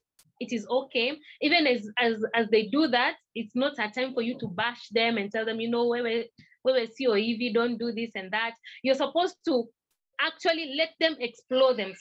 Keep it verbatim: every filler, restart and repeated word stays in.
it is okay. Even as as as they do that, it's not a time for you to bash them and tell them, you know, where we see or Evie, don't do this and that. You're supposed to actually let them explore themselves.